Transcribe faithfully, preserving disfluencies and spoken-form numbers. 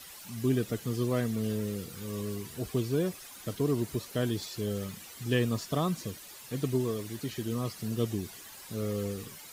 были так называемые о эф зэ, которые выпускались для иностранцев. Это было в две тысячи двенадцатом году.